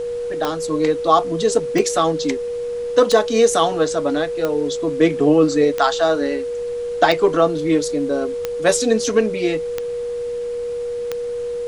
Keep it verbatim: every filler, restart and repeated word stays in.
पे डांस हो गए, तो आप मुझे सब बिग साउंड चाहिए। तब जाके ये साउंड वैसा बना कि उसको बिग ढोल्स है, ताशा है, टाइको ड्रम्स भी है उसके अंदर, वेस्टर्न इंस्ट्रूमेंट भी है।